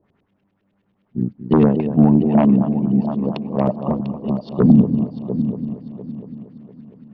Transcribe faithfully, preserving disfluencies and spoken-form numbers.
Deall mwy am hyn i sefyllfa yn ysgrifennu.